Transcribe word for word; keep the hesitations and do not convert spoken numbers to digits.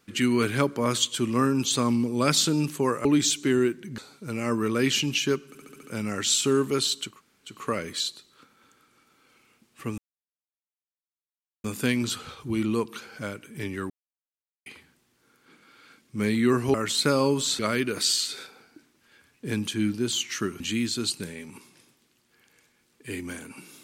that you would help us to learn some lesson for Holy Spirit and our relationship and our service to, to Christ from the things we look at in your way. May your Holy ourselves guide us into this truth. In Jesus' name, amen.